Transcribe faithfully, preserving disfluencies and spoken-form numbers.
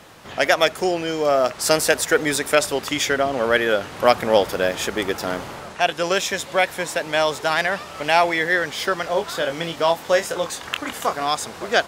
I got my cool new uh, Sunset Strip Music Festival t-shirt on. We're ready to rock and roll today. Should be a good time. Had a delicious breakfast at Mel's Diner, but now we are here in Sherman Oaks at a mini golf place that looks pretty fucking awesome. We got